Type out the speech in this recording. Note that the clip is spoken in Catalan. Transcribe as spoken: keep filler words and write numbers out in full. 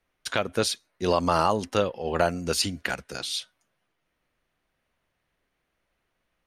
cartes i la mà alta o gran de cinc cartes.